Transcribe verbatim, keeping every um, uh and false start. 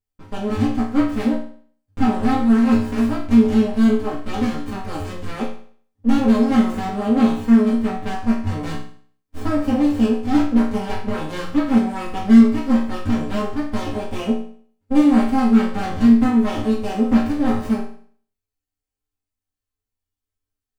Đánh lái trong quốc tế. Thẻ văn hóa đặc sắc các thành viên viên thuộc cái đảng theo cả sinh thái. Đây vốn là một cái mới mẻ sau những tháng phá thuật của mình. Sau chín mươi chín, nước được thành lập bởi nhà phát hành ngoài Việt Nam thiết lập với cảng đêm quốc tế y tế. Nhưng nói cho hoàn toàn yên tâm về uy tín của chất lượng thực.